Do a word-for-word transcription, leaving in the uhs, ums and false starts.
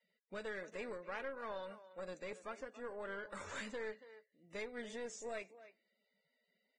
whether they were right or wrong, whether they fucked up your order, or whether they were just like,